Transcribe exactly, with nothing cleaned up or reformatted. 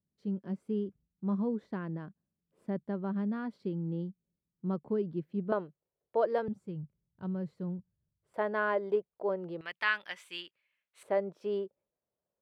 ꯁꯤꯡ ꯑꯁꯤ ꯃꯍꯧꯁꯥꯅ ꯁꯇꯚꯥꯍꯅꯁꯤꯡꯅꯤ, ꯃꯈꯣꯏꯒꯤ ꯐꯤꯚꯝ, ꯄꯣꯠꯂꯝꯁꯤꯡ ꯑꯃꯁꯨꯡ ꯁꯅꯥ ꯂꯤꯛ ꯀꯣꯟꯒꯤ ꯃꯇꯥꯡ ꯑꯁꯤ ꯁꯟꯆꯤ